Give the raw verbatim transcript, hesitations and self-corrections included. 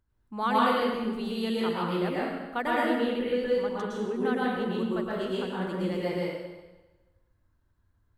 மாநிலத்தின் புவியியல் அமைவிடம் கடல் மீன்பிடிப்பு மற்றும் உள்நாட்டு மீன் உற்பத்தியை அனுமதிக்கிறது.